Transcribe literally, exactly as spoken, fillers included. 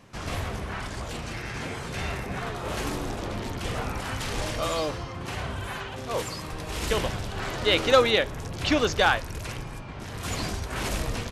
Uh-oh. Oh. Killed him. Yeah, get over here. Kill this guy.